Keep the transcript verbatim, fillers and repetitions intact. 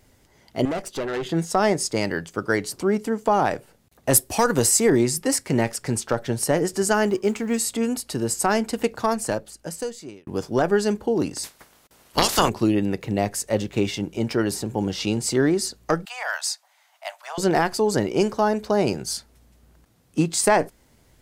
and Next Generation Science Standards for grades three through five. As part of a series, this Connects construction set is designed to introduce students to the scientific concepts associated with levers and pulleys. Also included in the Connects Education Intro to Simple Machines series are gears, and wheels and axles and inclined planes. Each set